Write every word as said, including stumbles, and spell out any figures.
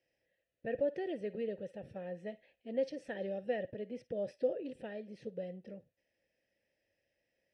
Per poter eseguire questa fase è necessario aver predisposto il file di subentro.